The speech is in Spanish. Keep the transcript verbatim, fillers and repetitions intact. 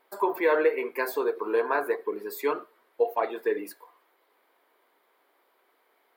confiable en caso de problemas de actualización o fallos de disco.